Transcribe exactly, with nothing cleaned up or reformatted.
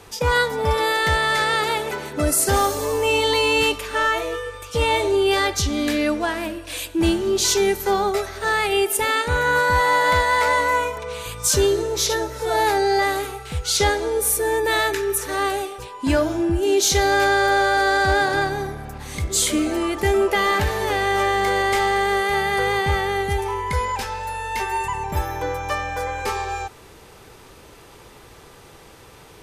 相爱，我送你离开天涯之外，你是否还在？今生何来，生死难猜，用一生去等待。